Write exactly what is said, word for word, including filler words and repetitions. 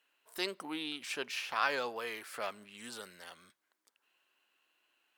think we should shy away from using them.